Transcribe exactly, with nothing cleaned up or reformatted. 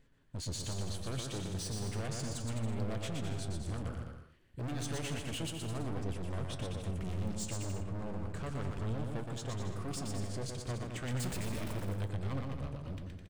Missus Stone's first state of the civil address since winning the election last November. Administration officials familiar with his remarks told F B I that Stone will promote a recovery plan focused on increasing access to public transit and equitable economic development,